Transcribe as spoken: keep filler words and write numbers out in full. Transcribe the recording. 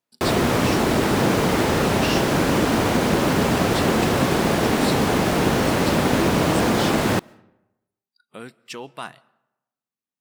而九百